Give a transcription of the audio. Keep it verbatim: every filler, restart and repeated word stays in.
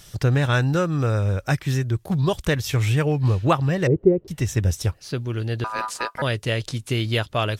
Tonnerre, un homme euh, accusé de coup mortel sur Jérôme Warmel a été acquitté, Sébastien. Ce boulonnet de fête a été acquitté hier par la